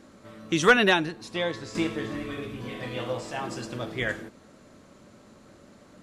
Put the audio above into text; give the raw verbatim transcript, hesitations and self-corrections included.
He's running downstairs to see if there's any way we can get maybe a little sound system up here.